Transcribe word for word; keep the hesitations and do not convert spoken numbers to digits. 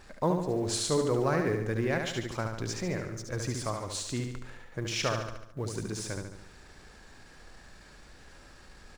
Uncle was so delighted that he actually clapped his hands as he saw how steep and sharp was the descent.